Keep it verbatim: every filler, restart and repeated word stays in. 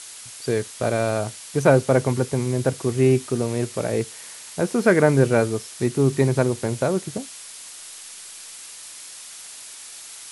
Sí, para, ya sabes, para complementar currículum, ir por ahí. Esto es a grandes rasgos. ¿Y tú tienes algo pensado, quizá?